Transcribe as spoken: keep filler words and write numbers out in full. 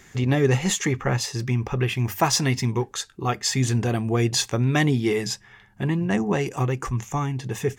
You know, the History Press has been publishing fascinating books like Susan Dunham-Wade's for many years, and in no way are they confined to the fifties.